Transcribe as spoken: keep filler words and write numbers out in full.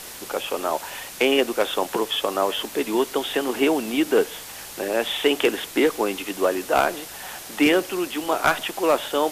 educacional em educação profissional e superior estão sendo reunidas, né, sem que eles percam a individualidade, dentro de uma articulação